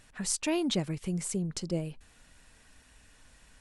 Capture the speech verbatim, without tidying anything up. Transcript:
How strange everything seemed today.